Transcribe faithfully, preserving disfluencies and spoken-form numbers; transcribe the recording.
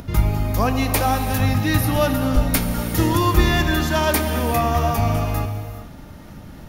Ogni tanto in suono tu vieni già a